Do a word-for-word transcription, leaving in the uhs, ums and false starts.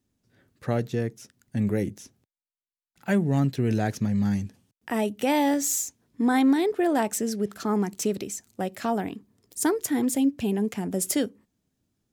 projects, and grades. I run to relax my mind. I guess my mind relaxes with calm activities, like coloring. Sometimes I paint on canvas too.